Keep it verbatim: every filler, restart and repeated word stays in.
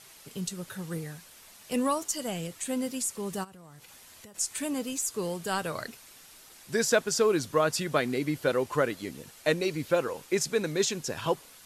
into a career. Enroll today at trinity school dot org. That's trinity school dot org. This episode is brought to you by Navy Federal Credit Union. At Navy Federal, it's been the mission to help